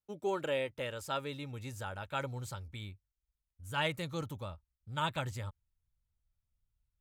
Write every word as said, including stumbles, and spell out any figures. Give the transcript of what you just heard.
तूं कोण रे टॅर्रासावेलीं म्हजीं झाडां काड म्हूण सांगपी? जाय तें कर तुका, ना काडचें हांव!